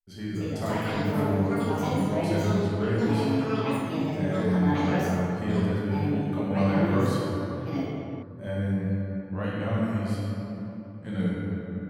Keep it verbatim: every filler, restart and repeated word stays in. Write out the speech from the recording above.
'Cause he's a tight end for the Los Angeles Raiders, and uh, he has been going on adversity. And right now, he's in a